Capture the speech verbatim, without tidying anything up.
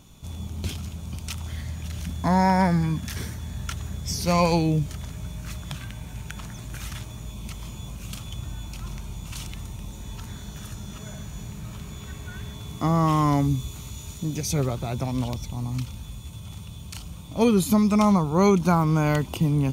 Um, so um, just sorry about that. I don't know what's going on. Oh, there's something on the road down there. Can you